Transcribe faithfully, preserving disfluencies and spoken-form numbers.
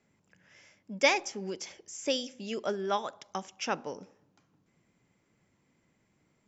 That would save you a lot of trouble.